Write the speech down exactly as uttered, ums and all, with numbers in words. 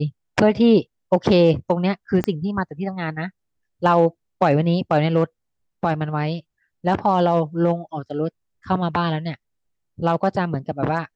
เพื่อที่โอเคตรงเนี้ยคือสิ่งที่มาจากที่ทำงานนะเราปล่อยวันนี้ปล่อยในรถปล่อยมันไว้แล้วพอเราลงออกจากรถเข้ามาบ้านแล้วเนี่ยเราก็จะเหมือนกับแบบว่า